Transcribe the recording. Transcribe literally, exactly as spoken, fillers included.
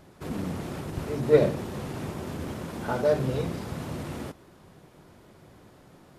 is there. Other means